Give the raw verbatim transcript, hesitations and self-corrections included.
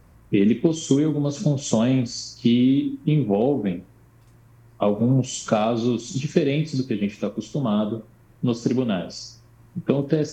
ele possui algumas funções que envolvem alguns casos diferentes do que a gente está acostumado nos tribunais. Então, o T S